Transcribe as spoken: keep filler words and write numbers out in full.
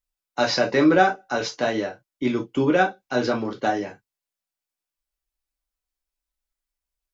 El setembre els talla i l'octubre els amortalla.